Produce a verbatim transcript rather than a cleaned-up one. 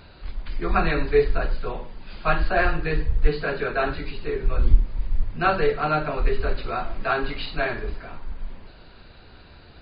ヨハネの弟子たちとパリサイ派の弟子たちは断食しているのに、なぜあなたの弟子たちは断食しないのですか。